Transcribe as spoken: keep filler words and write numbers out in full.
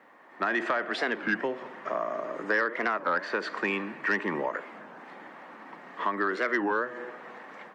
ninety-five percent of people uh, there cannot access clean drinking water. Hunger is everywhere.